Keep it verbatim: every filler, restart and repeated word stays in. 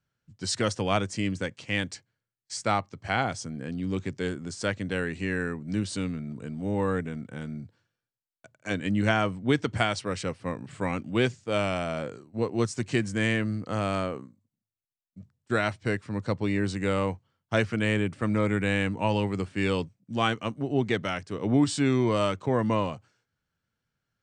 discussed a lot of teams that can't stop the pass, and and you look at the the secondary here, Newsome and, and Ward, and and and and you have with the pass rush up front, front with uh, what what's the kid's name? Uh, draft pick from a couple years ago, hyphenated from Notre Dame, all over the field. Line, uh, we'll get back to it. Owusu uh, Koromoa.